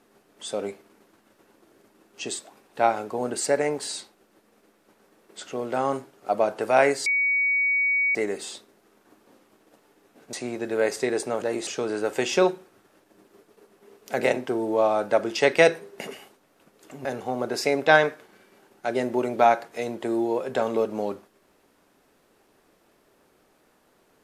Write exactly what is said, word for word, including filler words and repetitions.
sorry, just uh, go into settings, scroll down, about device status. See the device status now that shows as official. Again, to uh, double check it, and home at the same time. Again, booting back into download mode.